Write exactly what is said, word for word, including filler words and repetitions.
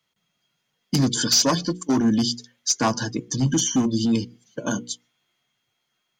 In het verslag dat voor u ligt staat dat hij drie beschuldigingen heeft geuit.